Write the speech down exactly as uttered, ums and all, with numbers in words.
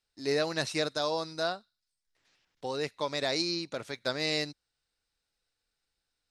le da una cierta onda, podés comer ahí perfectamente.